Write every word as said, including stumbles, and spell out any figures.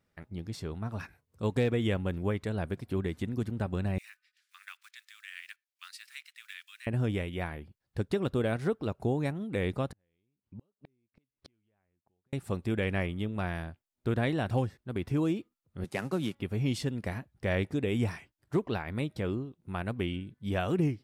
những cái sự mát lạnh. Ok, bây giờ mình quay trở lại với cái chủ đề chính của chúng ta bữa nay. Bắt đầu trên tiêu đề đó, bạn sẽ thấy cái tiêu đề bữa nay nó hơi dài dài. Thực chất là tôi đã rất là cố gắng để có thể bớt đi cái chiều dài của cái phần tiêu đề này, nhưng mà tôi thấy là thôi, nó bị thiếu ý. Chẳng có việc gì phải hy sinh cả, kệ cứ để dài. Rút lại mấy chữ mà nó bị dở đi